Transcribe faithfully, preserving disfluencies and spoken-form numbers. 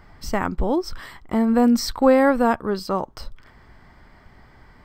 samples and then square that result.